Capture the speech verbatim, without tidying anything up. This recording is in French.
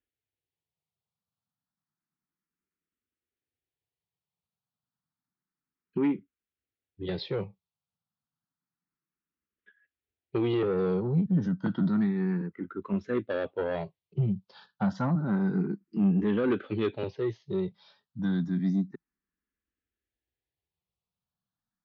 Oui, bien sûr. Oui, heu, oui, je peux te donner, heu, quelques conseils par rapport à à ça. Heu, mmh, déjà le premier conseil, c'est de de visiter